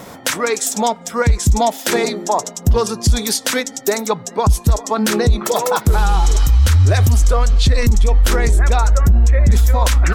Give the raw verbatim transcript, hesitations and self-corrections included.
Grace, more praise, more favor. Closer to your street, then you bust up a neighbor. Levels don't change, your praise God. Before